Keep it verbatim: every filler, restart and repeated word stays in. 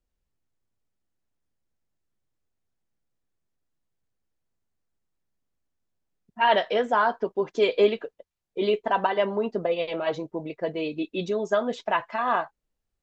Cara, exato, porque ele, ele trabalha muito bem a imagem pública dele. E de uns anos pra cá,